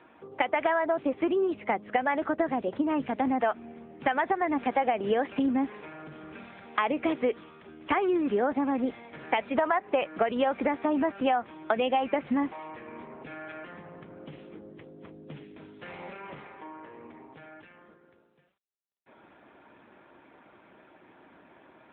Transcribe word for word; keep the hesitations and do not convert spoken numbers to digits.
片側の手すりにしか捕まることができない方など、さまざまな方が利用しています。歩かず、左右両側に立ち止まってご利用くださいますようお願いいたします。